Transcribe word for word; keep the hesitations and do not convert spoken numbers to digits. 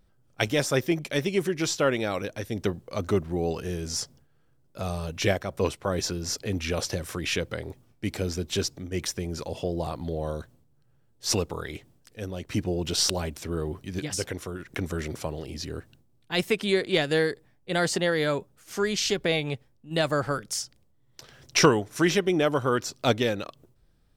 I guess I think I think if you're just starting out, I think the a good rule is uh, jack up those prices and just have free shipping, because it just makes things a whole lot more slippery, and like people will just slide through the, yes. the conver- conversion funnel easier. I think you're yeah. They're in our scenario, free shipping never hurts. True, free shipping never hurts. Again,